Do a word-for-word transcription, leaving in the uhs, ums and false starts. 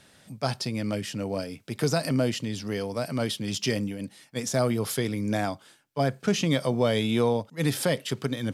batting emotion away, because that emotion is real, that emotion is genuine, and it's how you're feeling now. By pushing it away, you're, in effect, you're putting it in a